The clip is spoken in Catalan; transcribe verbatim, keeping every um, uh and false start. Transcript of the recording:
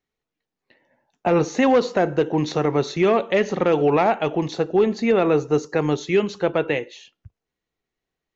El seu estat de conservació és regular a conseqüència de les descamacions que pateix.